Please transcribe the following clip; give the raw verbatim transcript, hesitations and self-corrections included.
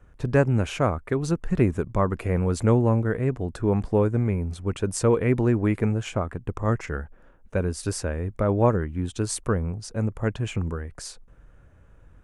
To deaden the shock, it was a pity that Barbicane was no longer able to employ the means which had so ably weakened the shock at departure, that is to say, by water used as springs and the partition brakes.